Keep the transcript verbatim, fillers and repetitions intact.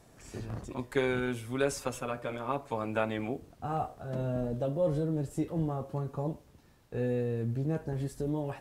C'est gentil. Donc, euh, je vous laisse face à la caméra pour un dernier mot. Ah, euh, d'abord, je remercie Umma point com. Euh, بيناتنا justement